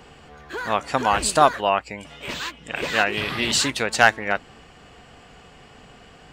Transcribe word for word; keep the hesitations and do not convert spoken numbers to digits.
Oh, come on, stop blocking. Yeah, yeah you, you seem to attack me. Not